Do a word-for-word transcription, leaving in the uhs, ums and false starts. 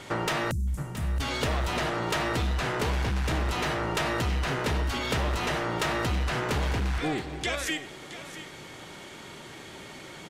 Quer ficar?